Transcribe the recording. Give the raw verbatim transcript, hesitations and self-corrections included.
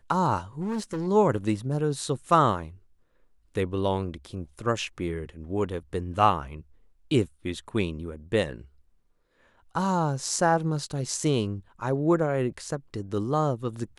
Ah, who is the lord of these meadows so fine? They belong to King Thrushbeard, and would have been thine, if his queen you had been. Ah, sad must I sing, I would I had accepted the love of the